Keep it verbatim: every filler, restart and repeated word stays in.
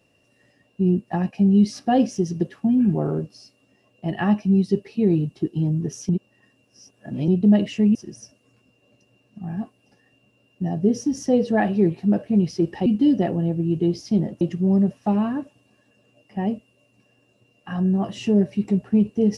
You, I can use spaces between words, and I can use a period to end the sentence. And I need to make sure you use. All right. Now this is, says right here, you come up here and you see, you do that whenever you do sentence. Page one of five. Okay. I'm not sure if you can print this